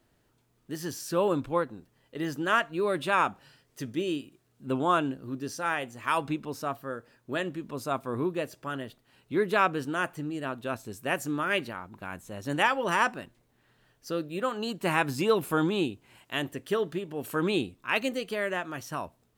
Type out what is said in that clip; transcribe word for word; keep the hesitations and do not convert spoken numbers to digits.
This is so important. It is not your job to be the one who decides how people suffer, when people suffer, who gets punished. Your job is not to mete out justice. That's my job, God says, and that will happen. So you don't need to have zeal for me and to kill people for me. I can take care of that myself.